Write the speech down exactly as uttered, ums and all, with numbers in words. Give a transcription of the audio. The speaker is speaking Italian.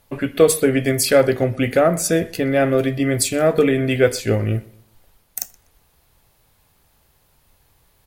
Sono piuttosto evidenziate complicanze che ne hanno ridimensionato le indicazioni.